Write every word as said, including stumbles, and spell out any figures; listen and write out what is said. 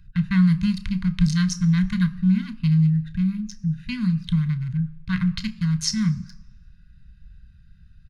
I found that these people possess the method of communicating their experience and feelings toward another by articulate sounds.